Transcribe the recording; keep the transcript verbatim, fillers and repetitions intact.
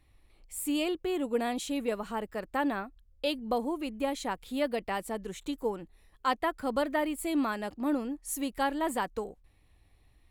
CLP रुग्णांशी व्यवहार करताना एक बहुविद्याशाखीय गटाचा दृष्टीकोन आता खबरदारीचे मानक म्हणून स्वीकारला जातो.